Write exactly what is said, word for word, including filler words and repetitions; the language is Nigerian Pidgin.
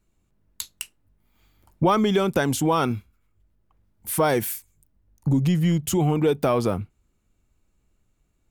one million times one, five, go give you two hundred thousand.